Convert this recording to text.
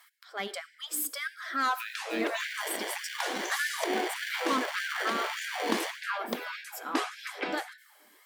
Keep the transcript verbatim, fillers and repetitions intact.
Play-Doh. We still have neuroplasticity. I always pick on how important our thoughts are, but